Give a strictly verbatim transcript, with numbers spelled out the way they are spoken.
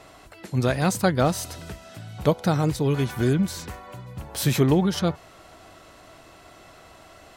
Unser erster Gast, Doktor Hans-Ulrich Wilms, psychologischer